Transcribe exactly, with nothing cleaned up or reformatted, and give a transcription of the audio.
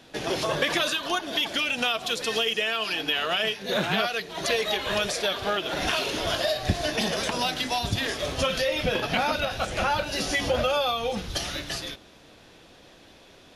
Because it wouldn't be good enough just to lay down in there, right? You got to take it one step further. Where's the lucky volunteer? So David, how do, how do these people know